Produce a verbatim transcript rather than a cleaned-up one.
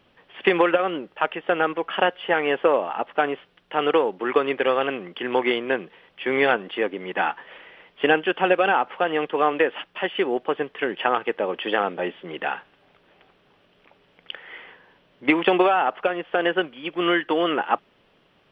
스핀볼락은 파키스탄 남부 카라치항에서 아프가니스탄으로 물건이 들어가는 길목에 있는 중요한 지역입니다. 지난주 탈레반은 아프간 영토 가운데 팔십오 퍼센트를 장악했다고 주장한 바 있습니다. 미국 정부가 아프가니스탄에서 미군을 도운